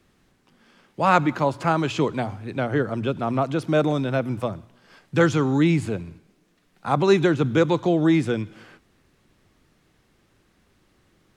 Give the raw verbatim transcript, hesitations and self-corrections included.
Why? Because time is short. Now, now here, I'm, just, I'm not just meddling and having fun. There's a reason. I believe there's a biblical reason